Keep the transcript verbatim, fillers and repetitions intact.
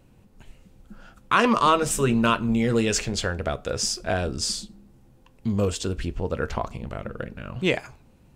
I'm honestly not nearly as concerned about this as most of the people that are talking about it right now. Yeah.